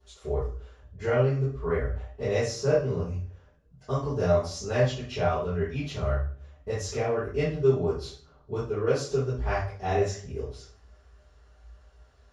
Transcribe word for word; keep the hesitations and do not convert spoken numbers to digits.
forth, drowning the prayer, and as suddenly Uncle Downs snatched a child under each arm and scoured into the woods with the rest of the pack at his heels.